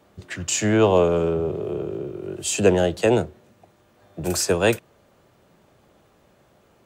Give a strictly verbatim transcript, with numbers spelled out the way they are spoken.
culture euh, sud-américaine. Donc c'est vrai que